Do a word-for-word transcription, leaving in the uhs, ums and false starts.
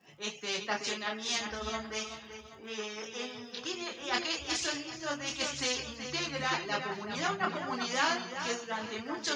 este estacionamiento donde eh, él tiene eso lindo de que se integra la comunidad, una comunidad que durante mucho